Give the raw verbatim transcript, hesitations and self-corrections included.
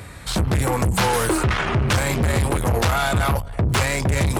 Be on the boards. Bang, bang, we gon' ride out. Gang, gang,